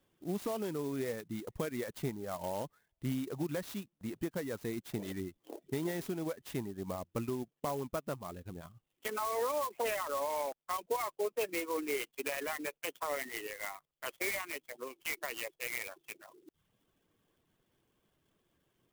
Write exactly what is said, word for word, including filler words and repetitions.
ဦးစောလွင်တို့ရဲ့ဒီအဖွဲ့တွေရဲ့အခြေအနေရောဒီအခုလက်ရှိဒီအပြစ်ခတ်ရစဲအခြေအနေတွေငင်းငင်းဆွေးနွေးပွဲအခြေအနေတွေမှာဘယ်လိုပါဝင်ပတ်သက်မှာလဲခင်ဗျာကျွန်တော်တို့အဖွဲ့ကတော့၁၉၉၄ခုနှစ်ဇူလိုင်လ၂၆ရက်နေ့ကအစိုးရနဲ့ကျွန်တော်တို့အပြစ်ခတ်ရစဲခဲ့တာဖြစ်တော့